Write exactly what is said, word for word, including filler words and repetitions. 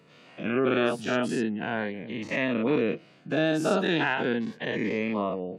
and everybody else jumped in and with it. Then something happened at the game level.